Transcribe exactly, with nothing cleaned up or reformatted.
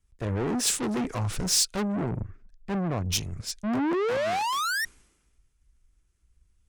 There is for the office a room and lodgings.